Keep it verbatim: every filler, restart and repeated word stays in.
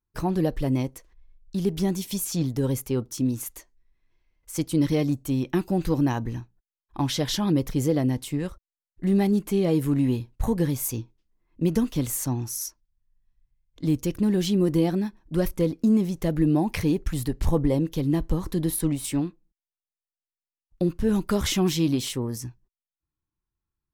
Cran de la planète, il est bien difficile de rester optimiste. C'est une réalité incontournable. En cherchant à maîtriser la nature, l'humanité a évolué, progressé. Mais dans quel sens ? Les technologies modernes doivent-elles inévitablement créer plus de problèmes qu'elles n'apportent de solutions ? On peut encore changer les choses.